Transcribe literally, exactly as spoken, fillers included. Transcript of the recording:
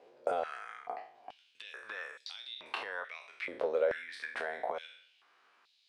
uh, did this. I didn't care about the people that I used to drink with.